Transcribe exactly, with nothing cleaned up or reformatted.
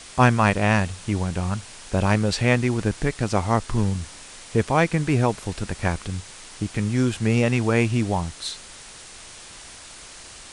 I might add," he went on, "that I'm as handy with a pick as a harpoon. If I can be helpful to the captain, he can use me any way he wants."